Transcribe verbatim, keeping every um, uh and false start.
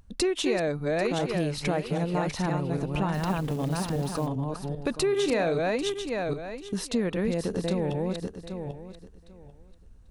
Duccio, eh? Cried he, striking a light hammer with a pliant handle on a small gong. But Duccio, eh? The steward appeared at the door.